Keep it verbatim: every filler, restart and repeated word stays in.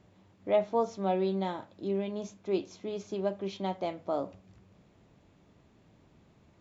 Raffles Marina Ernani Street Sri Siva Krishna Temple